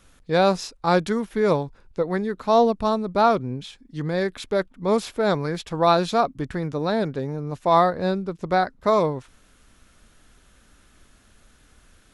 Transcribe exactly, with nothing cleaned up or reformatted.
Yes, I do feel that when you call upon the Bowdens, you may expect most families to rise up between the landing and the far end of the back cove.